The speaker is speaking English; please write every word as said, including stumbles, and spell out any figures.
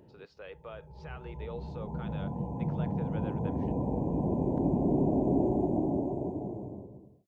to this day, but sadly they also kind of neglected Red Dead Redemption.